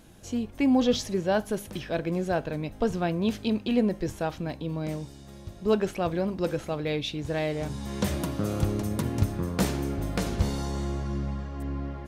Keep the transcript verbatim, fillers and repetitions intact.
ты можешь связаться с их организаторами, позвонив им или написав на e-mail. Благословлен благословляющий Израиля.